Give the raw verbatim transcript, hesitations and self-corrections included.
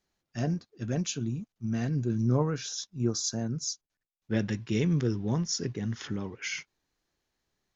And, eventually, man will nourish your sense, where the game will once again flourish.